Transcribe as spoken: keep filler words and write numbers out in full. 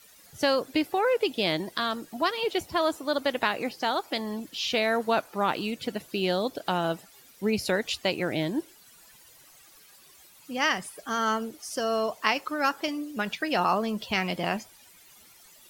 So before we begin, um, why don't you just tell us a little bit about yourself and share what brought you to the field of research that you're in? Yes. Um, so I grew up in Montreal in Canada.